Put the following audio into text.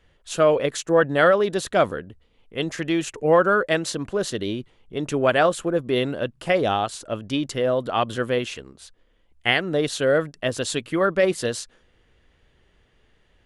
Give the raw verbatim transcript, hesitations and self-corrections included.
so extraordinarily discovered, introduced order and simplicity into what else would have been a chaos of detailed observations, and they served as a secure basis